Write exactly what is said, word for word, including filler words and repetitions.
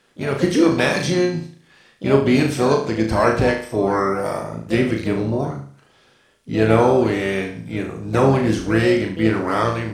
You know, could you imagine, you know, being Philip, the guitar tech for uh, David Gilmour, you know, and, you know, knowing his rig and being around him,